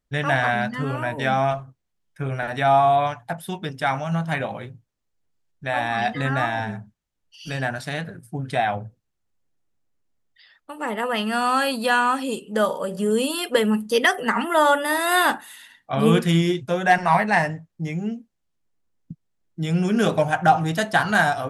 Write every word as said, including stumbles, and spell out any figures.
Nên Không là cần thường là đâu. do thường là do áp suất bên trong á, nó thay đổi, Không phải là nên đâu. là nên là nó sẽ phun trào. Không phải đâu bạn ơi, do nhiệt độ ở dưới bề mặt trái đất nóng lên á. Ừ Nhìn thì tôi đang nói là những những núi lửa còn hoạt động thì chắc chắn là ở